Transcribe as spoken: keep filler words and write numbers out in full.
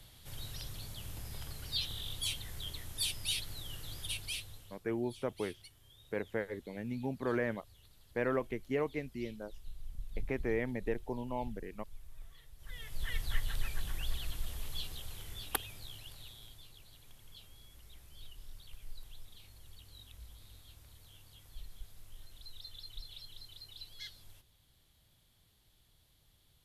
No te gusta, pues perfecto, no hay ningún problema. Pero lo que quiero que entiendas es que te deben meter con un hombre, ¿no?